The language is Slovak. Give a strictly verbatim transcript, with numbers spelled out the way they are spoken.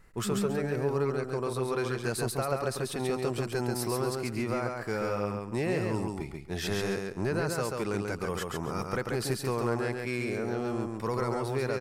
Už som to niekde hovoril v nejakom rozhovore, že ja som stále presvedčený o tom, že ten slovenský divák nie je hlúpy. Že nedá sa opiť len tak rožkom a prepne si to na nejaký, neviem, program o zvierat.